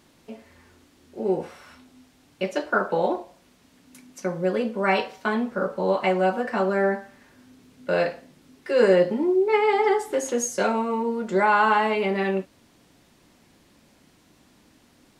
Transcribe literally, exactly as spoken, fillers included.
Ooh, it's a purple. It's a really bright, fun purple. I love the color, but goodness, this is so dry and un